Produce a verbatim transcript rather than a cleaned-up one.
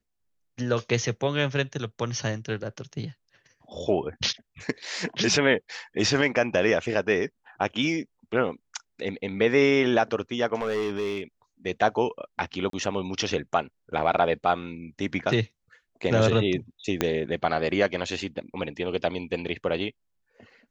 lo que se ponga enfrente lo pones adentro de la tortilla. Joder. Eso me, eso me encantaría, fíjate, ¿eh? Aquí, bueno, en, en vez de la tortilla como de, de, de taco, aquí lo que usamos mucho es el pan, la barra de pan típica, Sí, que la no sé verdad. si, si de, de panadería, que no sé si, hombre, entiendo que también tendréis por allí.